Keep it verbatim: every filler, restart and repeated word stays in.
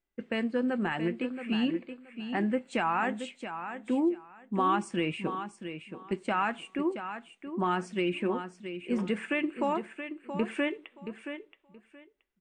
depends on the magnetic field and the charge to mass ratio. The charge to mass ratio is different for different different